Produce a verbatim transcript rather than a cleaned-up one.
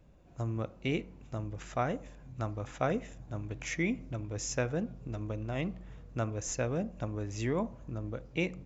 number eight, number five, number five, number three, number seven, number nine, number seven, number zero, number eight,